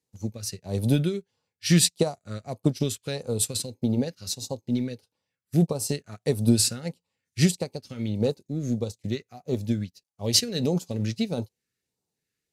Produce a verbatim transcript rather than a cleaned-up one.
vous passez à f deux point deux, jusqu'à, euh, à peu de choses près, euh, soixante millimètres, à soixante millimètres, vous passez à f deux point cinq, jusqu'à quatre-vingts millimètres, où vous basculez à f deux point huit. Alors ici, on est donc sur un objectif un